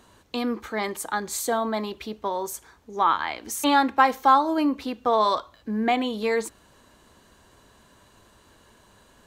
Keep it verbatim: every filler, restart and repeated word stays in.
imprints on so many people's lives. And by following people many years